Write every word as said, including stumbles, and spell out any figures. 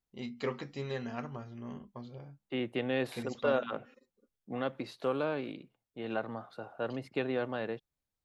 Y creo que tienen armas, ¿no? O sea, Sí, tienes que disparan. una, una pistola y, y el arma, o sea, arma izquierda y arma derecha.